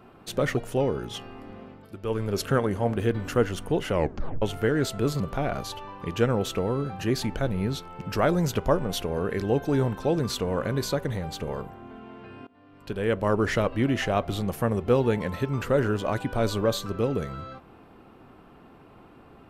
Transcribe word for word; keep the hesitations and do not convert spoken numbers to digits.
Special Floors. The building that is currently home to Hidden Treasures Quilt Shop housed various businesses in the past. A general store, JCPenney's, Dryling's department store, a locally owned clothing store, and a secondhand store. Today, a barbershop beauty shop is in the front of the building, and Hidden Treasures occupies the rest of the building.